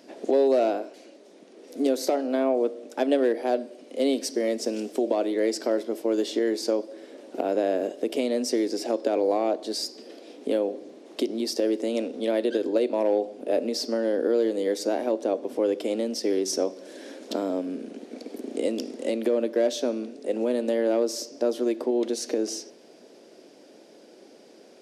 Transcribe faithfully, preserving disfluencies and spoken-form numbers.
Well, uh, you know, starting now with, I've never had any experience in full-body race cars before this year, so uh, the the K and N series has helped out a lot. Just, you know, getting used to everything, and you know, I did a late model at New Smyrna earlier in the year, so that helped out before the K and N series. So, um, and and going to Gresham and winning there, that was that was really cool, just because